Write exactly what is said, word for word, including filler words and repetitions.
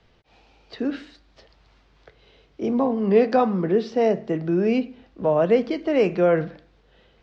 Tuft. I mange gamle seterbuer var det ikke tregulv.